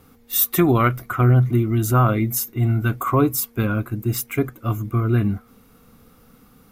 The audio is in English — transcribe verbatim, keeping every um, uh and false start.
Stewart currently resides in the Kreuzberg district of Berlin.